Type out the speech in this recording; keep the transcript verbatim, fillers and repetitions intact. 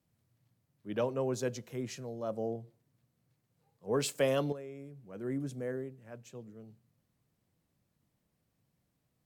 We don't know his educational level or his family, whether he was married, had children.